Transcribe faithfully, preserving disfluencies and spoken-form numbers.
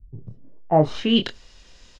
as sheep